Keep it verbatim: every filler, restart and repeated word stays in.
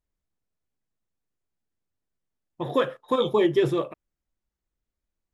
会会不会就是说